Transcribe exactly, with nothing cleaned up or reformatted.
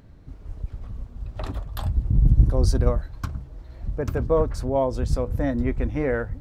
Goes the door. But the boat's walls are so thin, you can hear